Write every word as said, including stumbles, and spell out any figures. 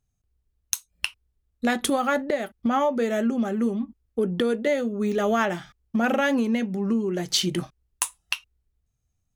Lutwak adek ma obedo alum alum odode i wi lawala ma rangine bulu lacido.